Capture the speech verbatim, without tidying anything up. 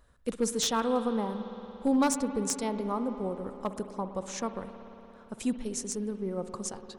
It was the shadow of a man who must have been standing on the border of the clump of shrubbery, a few paces in the rear of Cosette.